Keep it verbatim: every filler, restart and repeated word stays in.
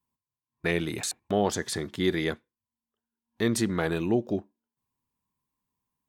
Neljäs Mooseksen kirja, ensimmäinen luku,